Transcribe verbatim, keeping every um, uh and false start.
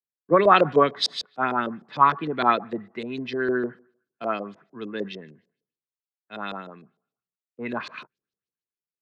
Wrote a lot of books um, talking about the danger of religion. Um, in a